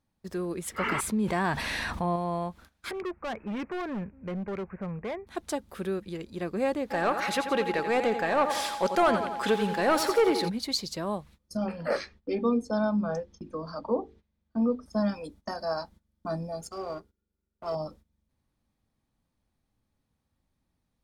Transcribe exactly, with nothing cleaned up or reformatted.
도 있을 것 같습니다. 어, 한국과 일본 멤버로 구성된 합작 그룹이라고 해야 될까요? 가족 그룹이라고 해야 될까요? 어떤 그룹인가요? 소개를 좀 해주시죠. 전 일본 사람 말기도 하고 한국 사람 있다가 만나서 어,